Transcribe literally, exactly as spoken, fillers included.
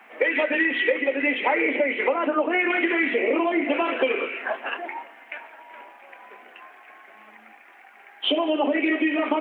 Weet je wat het is? Weet je wat het is? Hij is bezig. We laten hem nog een rondje bezig. Roy de Wartburg. Zullen we nog een keer op die